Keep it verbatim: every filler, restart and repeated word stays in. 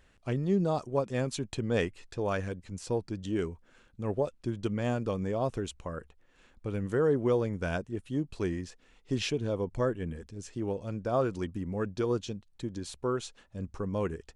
I knew not what answer to make till I had consulted you, nor what to demand on the author's part, but am very willing that, if you please, he should have a part in it, as he will undoubtedly be more diligent to disperse and promote it.